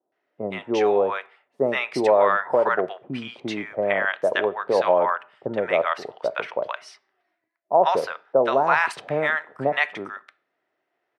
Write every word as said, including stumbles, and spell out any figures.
enjoy thanks to our incredible P two parents that work so hard to make our school a special place. Also, the last Parent Connect group